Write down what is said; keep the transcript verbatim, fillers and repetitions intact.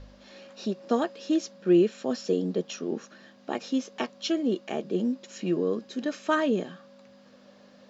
He thought he's brave for saying the truth, but he's actually adding fuel to the fire.